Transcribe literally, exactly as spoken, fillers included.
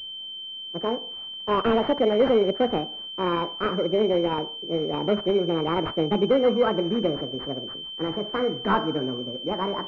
Okay? Uh, على فكرة ما يوجد الإخوة أعرف جدا بس جدا العرب السنة. But you don't know who are the leaders of these revolutions. And I said, thank God you don't know who they are.